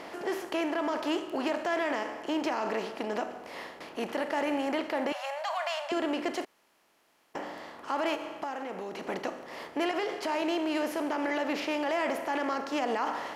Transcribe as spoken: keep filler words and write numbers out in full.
Business കേന്ദ്രമാക്കി ഉയർത്താനാണ് India ആഗ്രഹിക്കുന്നത്. ഇത്തരക്കാരെ നേരിൽ കണ്ട് എന്തുകൊണ്ട് ഇന്ത്യ ഒരു മികച്ച അവരെ പറഞ്ഞ് ബോധ്യപ്പെടുത്തും. നിലവിൽ ചൈനയും യു എസും തമ്മിലുള്ള വിഷയങ്ങളെ അടിസ്ഥാനമാക്കിയല്ല